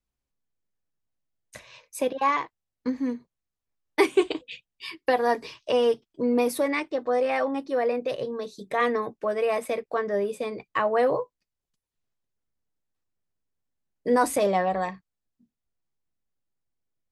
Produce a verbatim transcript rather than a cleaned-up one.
Sería, ujú. Perdón, eh, me suena que podría un equivalente en mexicano, podría ser cuando dicen a huevo. No sé, la verdad.